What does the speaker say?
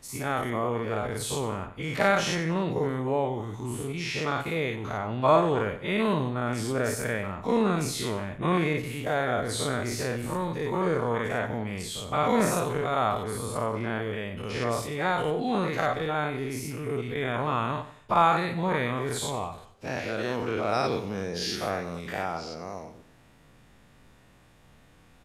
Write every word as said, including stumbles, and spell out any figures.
si ha valore della persona. Il carcere non come luogo che custodisce ma che educa un valore e non una misura estrema, con una missione: non identificare la persona che sia di fronte con l'errore che ha commesso. Ma come è stato preparato questo straordinario evento? Ce l'ha spiegato uno dei cappellani dell'istituto di pena romano, padre Moreno del Solato. Eh, l'abbiamo preparato come si fanno in casa, no?